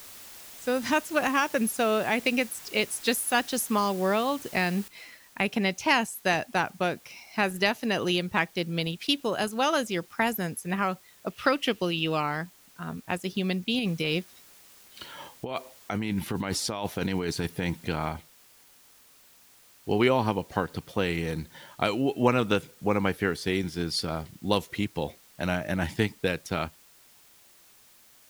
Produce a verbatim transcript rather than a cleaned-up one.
So that's what happens. So I think it's it's just such a small world, and I can attest that that book has definitely impacted many people, as well as your presence and how approachable you are um, as a human being, Dave. Well, I mean, for myself anyways, I think, uh, well, we all have a part to play in. I, w- one of the one of my favorite sayings is uh, love people. And I, and I think that uh,